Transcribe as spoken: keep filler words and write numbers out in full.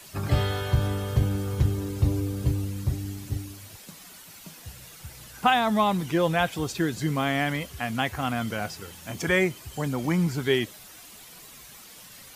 Hi, I'm Ron McGill, naturalist here at Zoo Miami and Nikon ambassador. And today, we're in the wings of a